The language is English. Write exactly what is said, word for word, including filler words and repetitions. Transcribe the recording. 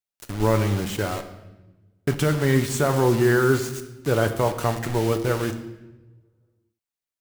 running the shop. It took me several years that I felt comfortable with everything.